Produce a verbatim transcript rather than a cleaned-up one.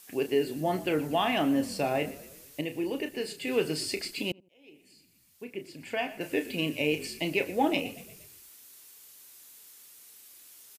with his one-third y on this side. And if we look at this too as a sixteen eighths, we could subtract the fifteen eighths and get one eighth.